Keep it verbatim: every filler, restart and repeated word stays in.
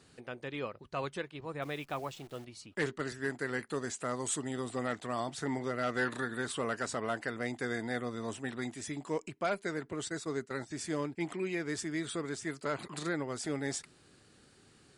Anterior. Gustavo Cherkis, Voz de América, Washington, D C El presidente electo de Estados Unidos, Donald Trump, se mudará de regreso a la Casa Blanca el veinte de enero de dos mil veinticinco y parte del proceso de transición incluye decidir sobre ciertas renovaciones